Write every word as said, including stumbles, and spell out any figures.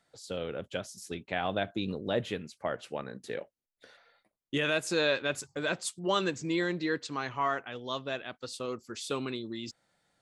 episode of Justice League Cal, that being Legends parts one and two. Yeah, that's a that's that's one that's near and dear to my heart. I love that episode for so many reasons.